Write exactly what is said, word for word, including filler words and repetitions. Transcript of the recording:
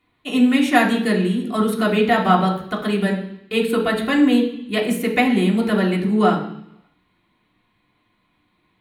ان میں شادی کر لی اور اس کا بیٹا بابک تقریباً ایک سو پچپن میں یا اس سے پہلے متولد ہوا۔